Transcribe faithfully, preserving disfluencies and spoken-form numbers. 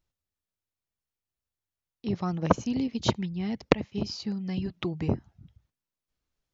Иван Васильевич меняет профессию на ютубе.